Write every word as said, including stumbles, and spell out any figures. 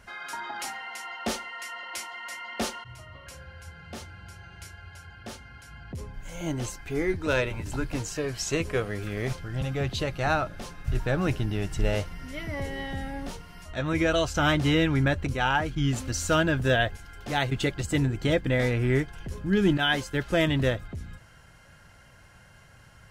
Man, this paragliding is looking so sick over here. We're gonna go check out if Emily can do it today. Yeah. Emily got all signed in. We met the guy. He's the son of the guy who checked us into the camping area here. Really nice. They're planning to